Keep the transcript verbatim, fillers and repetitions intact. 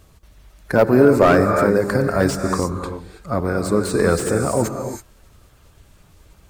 Gabriel weint, weil er kein Eis bekommt, aber er soll zuerst seine Aufgabe